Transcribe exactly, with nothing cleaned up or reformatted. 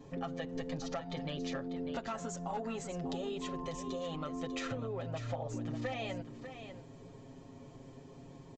of the, the constructed nature. Picasso's always engaged with this game of the true and the false, the vain.